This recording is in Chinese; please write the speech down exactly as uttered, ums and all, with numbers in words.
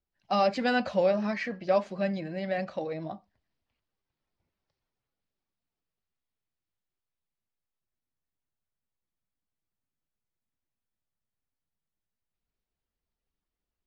呃，这边的口味的话是比较符合你的那边口味吗？